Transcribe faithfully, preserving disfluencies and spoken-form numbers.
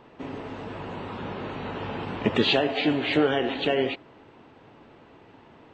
انت شايف شو شو هاي الحكاية؟